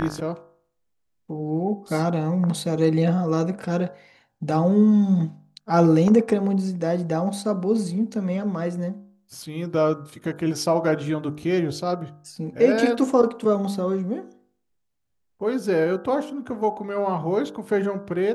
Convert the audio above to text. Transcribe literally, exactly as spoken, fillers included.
Isso, ó. Pô, caramba, mussarelinha ralada, cara, dá um. Além da cremosidade, dá um saborzinho também a mais, né? Sim, dá, fica aquele salgadinho do queijo, sabe? Sim. E o que que É, tu falou que tu vai almoçar hoje mesmo? pois é, eu tô achando que eu vou comer um arroz com feijão preto.